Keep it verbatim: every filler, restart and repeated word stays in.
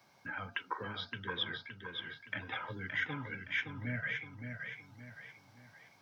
how to cross the desert, and how their children can marry, marry, marry.